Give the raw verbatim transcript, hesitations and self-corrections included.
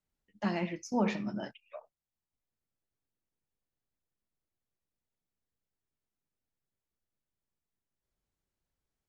大概是做什么的这种。